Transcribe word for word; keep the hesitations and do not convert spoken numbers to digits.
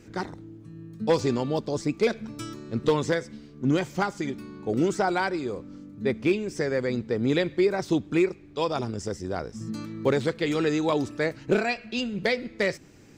carro, o si no motocicleta. Entonces no es fácil con un salario de quince, de veinte mil empiras suplir todas las necesidades. Por eso es que yo le digo a usted, reinvéntese.